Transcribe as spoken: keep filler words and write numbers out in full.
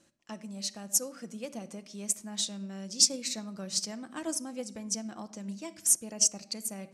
Agnieszka Cuch, dietetyk, jest naszym dzisiejszym gościem, a rozmawiać będziemy o tym, jak wspierać tarczycę